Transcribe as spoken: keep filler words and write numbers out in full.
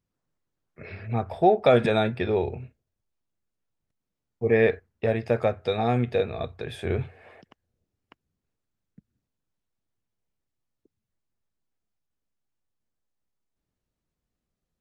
まあ、後悔じゃないけど、これやりたかったな、みたいなのあったりする？